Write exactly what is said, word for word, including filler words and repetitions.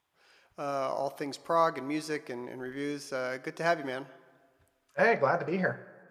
uh, all things prog and music and, and reviews. Uh, good to have you, man. Hey, glad to be here.